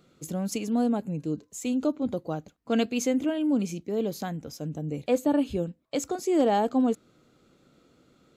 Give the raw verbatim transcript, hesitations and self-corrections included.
registró un sismo de magnitud cinco punto cuatro, con epicentro en el municipio de Los Santos, Santander. Esta región es considerada como el